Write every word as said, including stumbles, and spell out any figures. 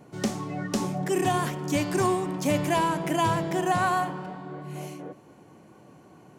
Krakki, krúki, krak, krak, krak.